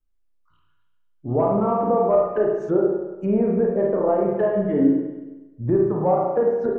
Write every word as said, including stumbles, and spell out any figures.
One of the vertex is at right angle. This vertex